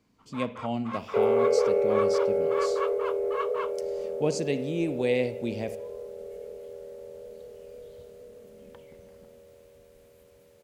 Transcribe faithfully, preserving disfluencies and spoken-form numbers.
upon the hearts that God has given us? Was it a year where we have